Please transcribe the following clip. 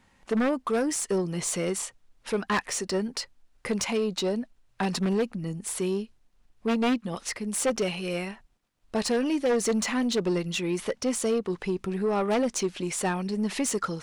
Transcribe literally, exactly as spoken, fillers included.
The more gross illnesses, from accident, contagion, and malignancy, we need not consider here, but only those intangible injuries that disable people who are relatively sound in the physical